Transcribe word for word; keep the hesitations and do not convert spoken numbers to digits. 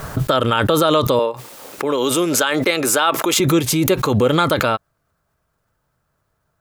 तरणाटो जालो तो, पूण अजून जाणट्यांक जाप कशी करची तें खबर ना ताका.